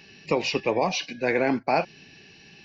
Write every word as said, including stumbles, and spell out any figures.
del sotabosc de gran part